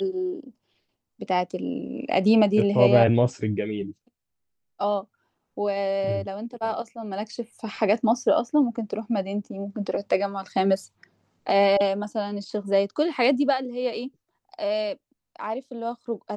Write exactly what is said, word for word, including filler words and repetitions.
ال- بتاعت القديمة دي اللي الطابع هي المصري الجميل. اه. مم. ولو انت بقى اصلا مالكش في حاجات مصر اصلا، ممكن تروح مدينتي، ممكن تروح التجمع الخامس، آه مثلا الشيخ زايد، كل الحاجات دي بقى اللي هي ايه، آه عارف اللي هو خروج